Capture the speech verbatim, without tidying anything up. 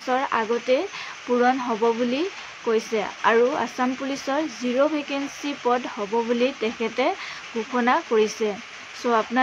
বছৰ আগতে পূৰণ হ'ব বুলি কৈছে আৰু আসাম পুলিচৰ জিৰ' ভেকেন্সি পদ হ'ব বুলি তেখেতে ঘোষণা কৰিছে। সো আপোনাৰ